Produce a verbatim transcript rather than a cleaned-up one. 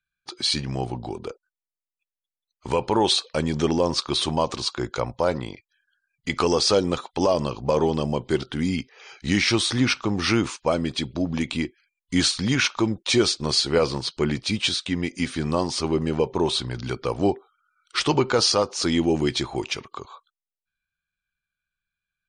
седьмого года. Вопрос о нидерландско-суматрской кампании и колоссальных планах барона Мапертуи еще слишком жив в памяти публики и слишком тесно связан с политическими и финансовыми вопросами для того, чтобы касаться его в этих очерках.